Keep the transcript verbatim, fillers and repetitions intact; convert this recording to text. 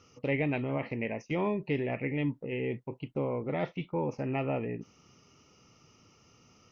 traigan a nueva generación, que le arreglen eh, poquito gráfico, o sea, nada de